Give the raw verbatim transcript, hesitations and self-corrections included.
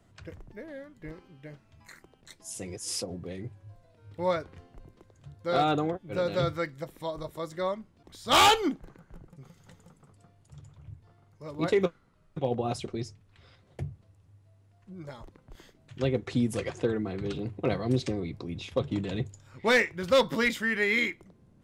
This thing is so big. What? The, uh, don't worry about the, it, the, the, the, the, the fuzz gone? Son! What, what? Can you take the ball blaster, please? No. Like impedes like a third of my vision. Whatever, I'm just gonna eat bleach. Fuck you, daddy. Wait, there's no bleach for you to eat.